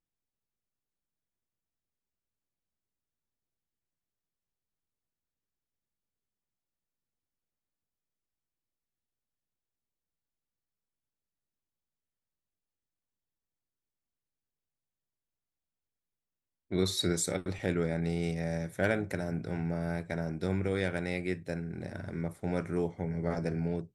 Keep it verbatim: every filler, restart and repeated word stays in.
بص، ده سؤال حلو يعني. آه، فعلا كان عندهم كان عندهم رؤية غنية جدا عن مفهوم الروح وما بعد الموت.